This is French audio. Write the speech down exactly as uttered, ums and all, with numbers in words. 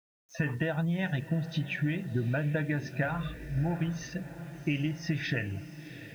Cette dernière est constituée de Madagascar, Maurice et les Seychelles.